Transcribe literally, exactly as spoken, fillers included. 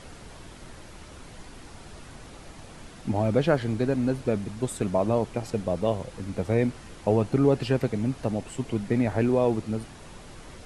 ما هو يا باشا عشان كده الناس بقت بتبص لبعضها وبتحسب بعضها، انت فاهم؟ هو طول الوقت شايفك ان انت مبسوط والدنيا حلوه وبتنزل.